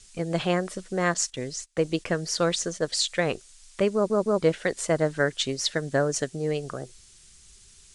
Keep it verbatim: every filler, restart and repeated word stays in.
In the hands of masters, they become sources of strength. They will will a different set of virtues from those of New England.